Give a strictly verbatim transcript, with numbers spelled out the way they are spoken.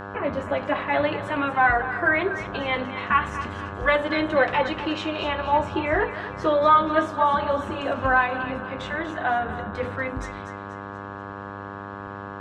I'd just like to highlight some of our current and past resident or education animals here. So along this wall you'll see a variety of pictures of different